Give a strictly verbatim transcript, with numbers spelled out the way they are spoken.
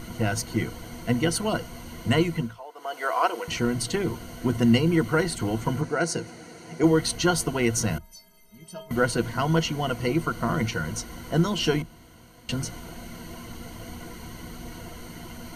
That's cute. And guess what? Now you can call them on your auto insurance too, with the Name Your Price tool from Progressive. It works just the way it sounds. You tell Progressive how much you want to pay for car insurance, and they'll show you